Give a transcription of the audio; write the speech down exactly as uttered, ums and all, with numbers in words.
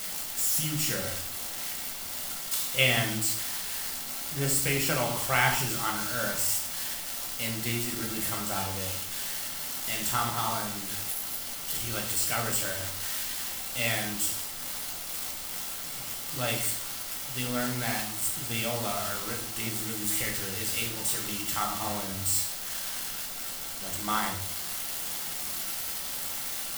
future. And this space shuttle crashes on Earth, and Daisy Ridley comes out of it. And Tom Holland, he like discovers her, and like they learn that Viola, or Daisy Ridley's character, is able to read Tom Holland's like mind.